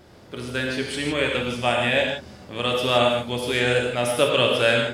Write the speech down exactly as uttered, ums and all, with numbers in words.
Prezydencie, przyjmuję to wyzwanie. Wrocław głosuje na sto procent.